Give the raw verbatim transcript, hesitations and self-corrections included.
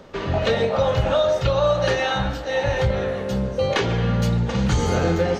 Te conozco de antes. Tal vez